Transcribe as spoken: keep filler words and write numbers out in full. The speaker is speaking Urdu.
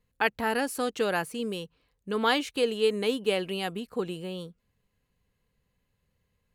اٹھارہ سو چوراسی میں نمائش کے لیے نئی گیلریاں بھی کھولی گئیں ۔